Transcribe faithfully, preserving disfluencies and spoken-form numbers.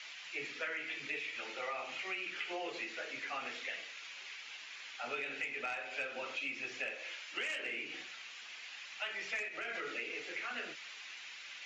is very conditional. There are three clauses that you can't escape. And we're going to think about uh, what Jesus said. Really, as you say it reverently, it's a kind of